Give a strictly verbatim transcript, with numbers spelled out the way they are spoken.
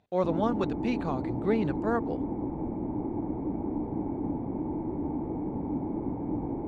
Or the one with the peacock in green and purple.